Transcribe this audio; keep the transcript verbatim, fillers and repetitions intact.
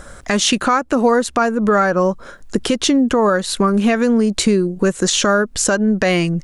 As she caught the horse by the bridle, the kitchen door swung heavily to with a sharp, sudden bang,